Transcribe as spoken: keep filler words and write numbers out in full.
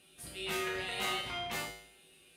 Spirit.